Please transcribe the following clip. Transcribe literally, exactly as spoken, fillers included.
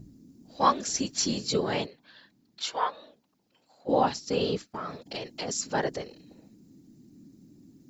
Huang Shiqi joined Chuang Hua Fang and S. Varadhan.